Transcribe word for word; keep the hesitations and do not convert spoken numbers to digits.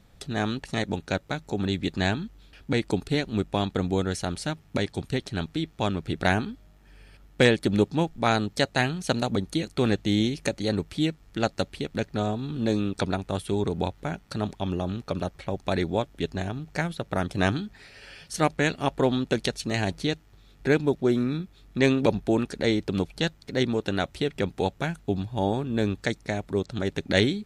năm ngày bồng cát bác công ty Việt Nam bay cùng phép mười ponประมวลrồi sám sắp bay cùng phép năm pi pon một phẩy támเป็นจุดนุบมุกบานจัดตั้งสำนักบัญชีตัวนาทีกัตยานุเพียบรัตเพียบดักน้อมหนึ่งกำลังต่อสู้ระบบปักขนมอมล้ำกำลังพลาวปาริวัตเวียดนามเก้าสิบปรามฉน้ำสำหรับเป็นอบรมตึกจัดในหาเจ็ดเริ่มบุกวิ่งหนึ่งบ่มปูนกระไดตุ่มหนุกจัดกระไดโมตนาเพียบจำปัวปักกลุ่มหอหนึ่งไก่กาโปรทำไมตึกได้